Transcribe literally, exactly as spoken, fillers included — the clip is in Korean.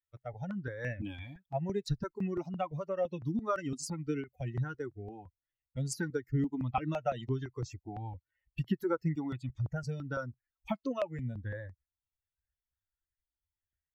같다고 하는데 네. 아무리 재택근무를 한다고 하더라도 누군가는 연수생들을 관리해야 되고 연수생들 교육은 뭐 날마다 이루어질 것이고 빅히트 같은 경우에 지금 방탄소년단 활동하고 있는데